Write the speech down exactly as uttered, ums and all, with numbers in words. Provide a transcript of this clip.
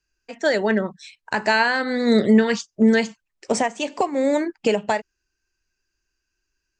Esto de, bueno, acá mm, no es, no es, o sea, sí es común que los padres